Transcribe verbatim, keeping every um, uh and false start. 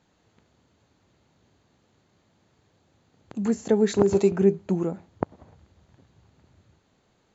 быстро вышла из этой игры дура